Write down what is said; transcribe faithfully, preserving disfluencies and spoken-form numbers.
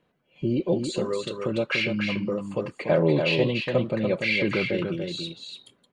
He also wrote a production number for the Carol Channing Company of Sugar Babies.